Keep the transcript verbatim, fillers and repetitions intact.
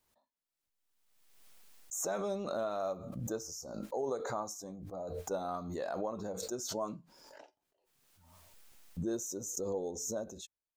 Seven, uh, this is an older casting, but um, yeah, I wanted to have this one. This is the whole set.